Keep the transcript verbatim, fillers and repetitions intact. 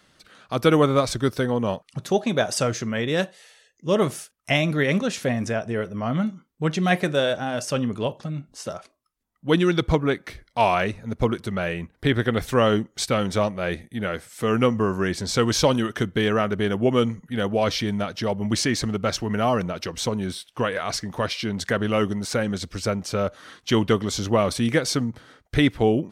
I don't know whether that's a good thing or not. We're talking about social media. A lot of angry English fans out there at the moment. What do you make of the uh, Sonia McLaughlin stuff? When you're in the public eye and the public domain, people are going to throw stones, aren't they? You know, for a number of reasons. So with Sonia, it could be around her being a woman. You know, why is she in that job? And we see some of the best women are in that job. Sonia's great at asking questions. Gabby Logan, the same as a presenter. Jill Douglas as well. So you get some people